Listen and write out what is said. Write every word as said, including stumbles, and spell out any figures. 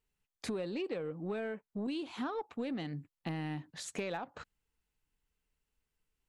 to a leader where we help women uh, scale up